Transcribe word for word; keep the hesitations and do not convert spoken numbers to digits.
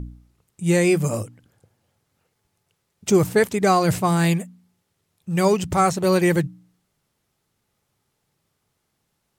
yay vote to a fifty dollars fine, no possibility of a